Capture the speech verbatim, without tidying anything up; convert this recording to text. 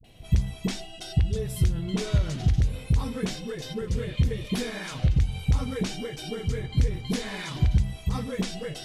Listen and learn. I rip, rip, rip, rip it down. I rip, rip, rip, rip it down. I rip, rip.